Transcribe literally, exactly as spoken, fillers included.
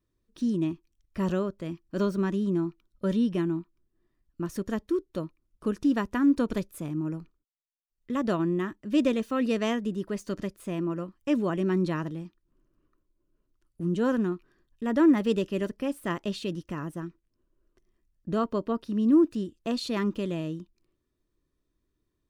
chine, carote, rosmarino, origano, ma soprattutto coltiva tanto prezzemolo. La donna vede le foglie verdi di questo prezzemolo e vuole mangiarle. Un giorno la donna vede che l'orchessa esce di casa. Dopo pochi minuti esce anche lei.